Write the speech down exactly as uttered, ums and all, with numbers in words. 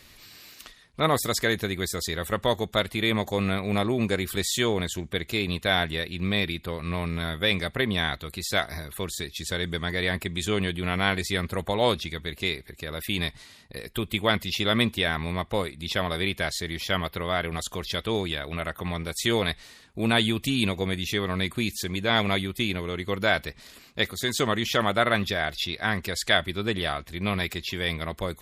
La nostra scaletta di questa sera. Fra poco partiremo con una lunga riflessione sul perché in Italia il merito non venga premiato. Chissà, forse ci sarebbe magari anche bisogno di un'analisi antropologica, perché, perché alla fine eh, tutti quanti ci lamentiamo, ma poi, diciamo la verità, se riusciamo a trovare una scorciatoia, una raccomandazione, un aiutino, come dicevano nei quiz, mi dà un aiutino, ve lo ricordate? Ecco, se insomma riusciamo ad arrangiarci anche a scapito degli altri, non è che ci vengano poi